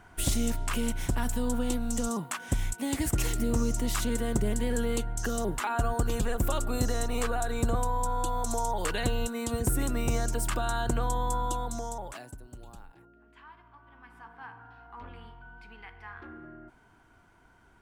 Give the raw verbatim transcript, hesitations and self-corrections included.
Shift get out the window. Niggas clapped it with the shit and then they let go. I don't even fuck with anybody no more. They ain't even see me at the spot no more. Ask them why. I'm tired of opening myself up, only to be let down.